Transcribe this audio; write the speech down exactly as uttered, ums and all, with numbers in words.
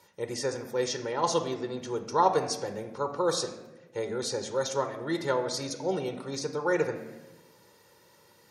And he says inflation may also be leading to a drop in spending per person. Hager says restaurant and retail receipts only increased at the rate of an